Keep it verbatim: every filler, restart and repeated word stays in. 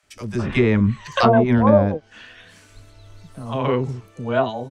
of this game on the internet. Oh, well.